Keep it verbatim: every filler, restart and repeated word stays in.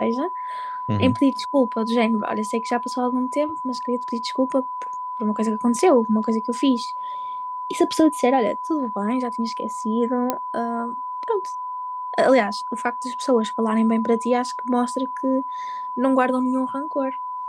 seja, uhum. em pedir desculpa, do género, olha, sei que já passou algum tempo, mas queria-te pedir desculpa por uma coisa que aconteceu, uma coisa que eu fiz. E se a pessoa disser, olha, tudo bem, já tinha esquecido, uh, pronto. Aliás, o facto das pessoas falarem bem para ti, acho que mostra que não guardam nenhum rancor.